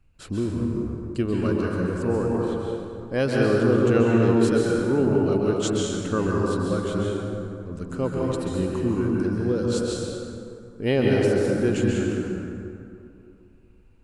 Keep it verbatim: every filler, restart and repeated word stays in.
movement given by different authorities, as there is no generally accepted rule by which to determine the selection of the companies to be included in the lists, and as the conditions